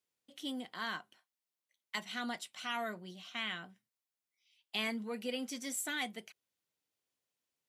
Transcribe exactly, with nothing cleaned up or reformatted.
waking up of how much power we have, and we're getting to decide the